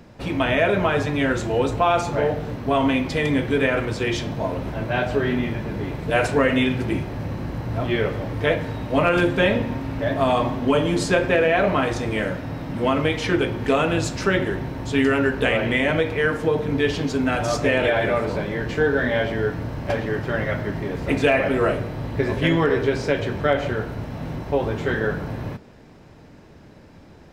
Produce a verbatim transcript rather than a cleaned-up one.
Keep my atomizing air as low as possible right. while maintaining a good atomization quality. And that's where you needed to be. That's where I needed to be. Yep. Beautiful. Okay. One other thing, okay. um, when you set that atomizing air, you want to make sure the gun is triggered, so you're under dynamic right. airflow conditions and not okay, static. Yeah, I noticed that. You're triggering as you're as you're turning up your P S I. Exactly right. Because right. okay. if you were to just set your pressure, pull the trigger,